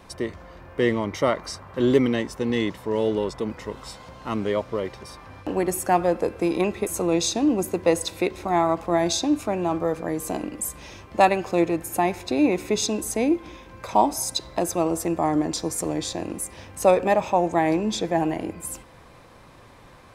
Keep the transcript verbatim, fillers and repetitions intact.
Being on tracks eliminates the need for all those dump trucks and the operators. We discovered that the in-pit solution was the best fit for our operation for a number of reasons. That included safety, efficiency, cost, as well as environmental solutions. So it met a whole range of our needs.